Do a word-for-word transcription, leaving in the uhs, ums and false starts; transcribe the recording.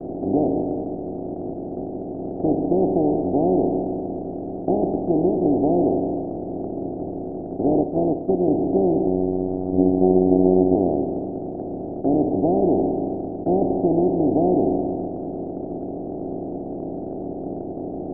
It's therefore vital, absolutely vital, that a Palestinian state be fully demilitarized. And it's vital, absolutely vital,